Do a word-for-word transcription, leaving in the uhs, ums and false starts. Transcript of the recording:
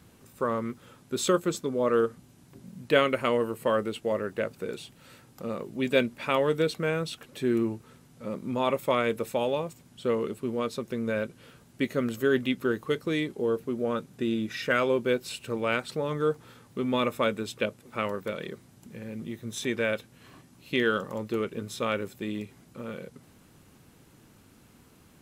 from the surface of the water down to however far this water depth is. Uh, we then power this mask to uh, modify the fall off. So if we want something that becomes very deep very quickly, or if we want the shallow bits to last longer, we modify this depth power value. And you can see that here. I'll do it inside of the uh,